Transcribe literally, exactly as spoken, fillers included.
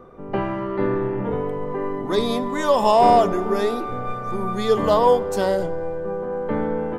Rain real hard, it rain for a real long time.